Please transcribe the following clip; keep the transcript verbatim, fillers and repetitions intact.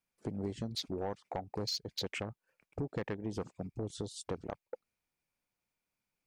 invasions, wars, conquests, et cetera, two categories of composers developed.